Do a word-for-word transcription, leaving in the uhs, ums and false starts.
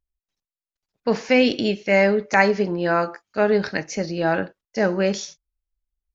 Bwffe iddew, dau finiog, goruwchnaturiol, dywyll.